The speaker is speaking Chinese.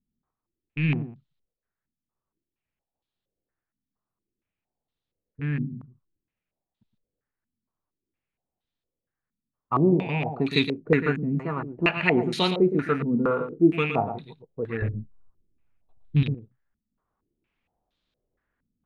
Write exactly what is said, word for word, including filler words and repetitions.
嗯嗯，哦哦，可以可以可以分享一下吗？那它也是算退休生活的部分吧，我觉得。嗯